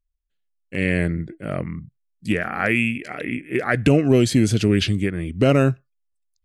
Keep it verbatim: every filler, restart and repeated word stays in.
And um, yeah, I, I I don't really see the situation getting any better.